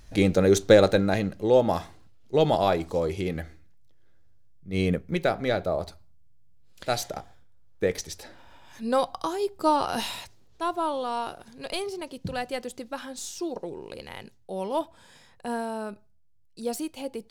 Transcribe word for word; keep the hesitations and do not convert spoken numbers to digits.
kiintoinen just peilaten näihin loma, loma-aikoihin. Niin mitä mieltä oot tästä tekstistä? No aika tavallaan, no ensinnäkin tulee tietysti vähän surullinen olo. Öö, ja sitten heti